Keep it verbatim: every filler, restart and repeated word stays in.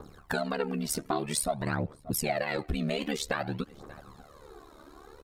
Câmara Municipal de Sobral. O Ceará é o primeiro estado do